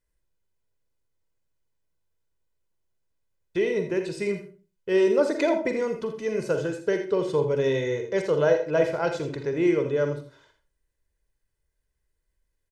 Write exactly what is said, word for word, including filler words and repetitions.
Sí, de hecho sí. Eh, no sé qué opinión tú tienes al respecto sobre estos li- live action que te digo, digamos.